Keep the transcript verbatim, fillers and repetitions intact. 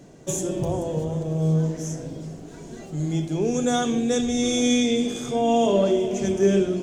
سپاس. میدونم نمیخوای که دل